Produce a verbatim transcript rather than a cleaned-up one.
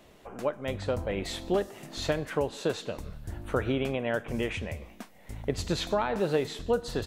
What makes up a split central system for heating and air conditioning? It's described as a split system